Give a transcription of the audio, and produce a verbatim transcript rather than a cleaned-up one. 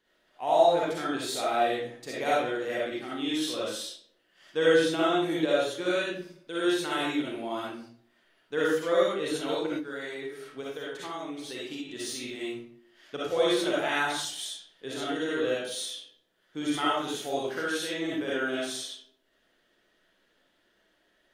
All have turned aside. Together they have become useless. There is none who does good. There is not even one. Their throat is an open grave. With their tongues they keep deceiving. The poison of asps is under their lips, whose mouth is full of cursing and bitterness.